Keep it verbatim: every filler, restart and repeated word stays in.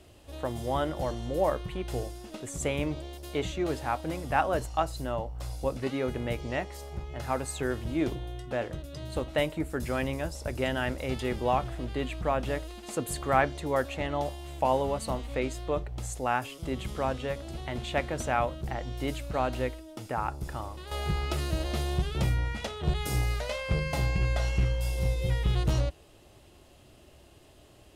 from one or more people the same issue is happening, that lets us know what video to make next and how to serve you better. So thank you for joining us. Again, I'm A J Block from DigProject. Subscribe to our channel, follow us on Facebook slash DigProject, and check us out at dig project dot com.